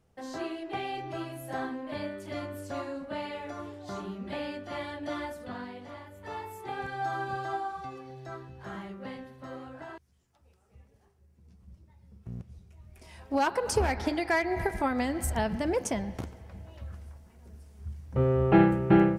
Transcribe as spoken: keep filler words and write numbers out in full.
She made me some mittens to wear. She made them as white as the snow. I went for a... Welcome to our kindergarten performance of The Mitten.